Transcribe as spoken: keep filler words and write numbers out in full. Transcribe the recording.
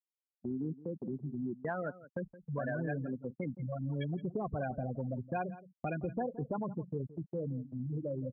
Y esto, pero es limitado, bueno, muchos temas para, para conversar. Para empezar, estamos este, en música de